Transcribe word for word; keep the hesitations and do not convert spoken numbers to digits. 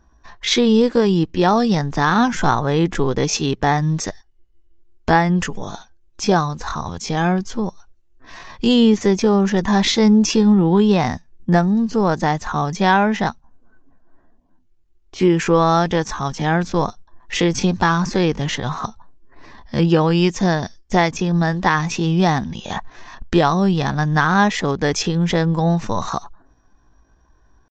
是一个以表演杂耍为主的戏班子，班主叫草尖坐，意思就是他身轻如燕，能坐在草尖上。据说这草尖坐十七八岁的时候，有一次在荆门大戏院里表演了拿手的轻身功夫后，